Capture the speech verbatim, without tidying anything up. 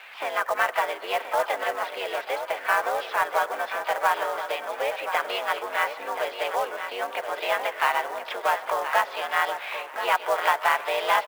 En la comarca del Bierzo tendremos cielos despejados, salvo algunos intervalos de nubes y también algunas nubes de evolución que podrían dejar algún chubasco ocasional ya por la tarde. Las